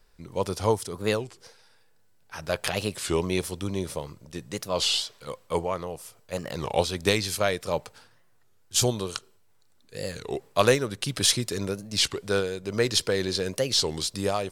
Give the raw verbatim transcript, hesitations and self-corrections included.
wat het hoofd ook wilt, ja, daar krijg ik veel meer voldoening van. Dit, dit was een one-off. En, en als ik deze vrije trap zonder eh, alleen op de keeper schiet en de, die, de, de medespelers en tegenstanders, die haal je